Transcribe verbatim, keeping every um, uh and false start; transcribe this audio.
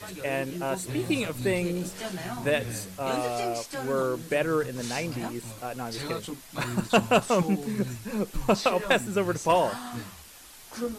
And uh, speaking of things that uh, were better in the nineties, uh, no, I'm just kidding. um, I'll pass this over to Paul.